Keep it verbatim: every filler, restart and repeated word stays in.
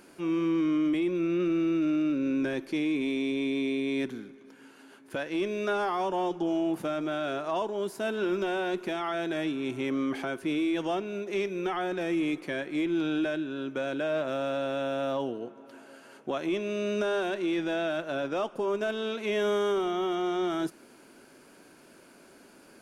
من نكير فإن أعرضوا فما أرسلناك عليهم حفيظا إن عليك إلا البلاغ وإنا إذا أذقنا الإنسان